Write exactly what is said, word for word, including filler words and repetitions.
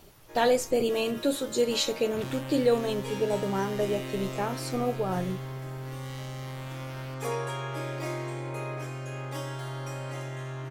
Tale esperimento suggerisce che non tutti gli aumenti della domanda di attività sono uguali.